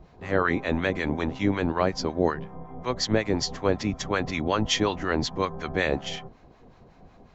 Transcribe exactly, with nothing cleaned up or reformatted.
Harry and Meghan win Human Rights Award, books Meghan's twenty twenty-one children's book The Bench.